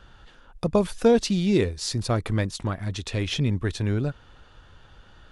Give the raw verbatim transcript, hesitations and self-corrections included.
Above thirty years since I commenced my agitation in Britannula.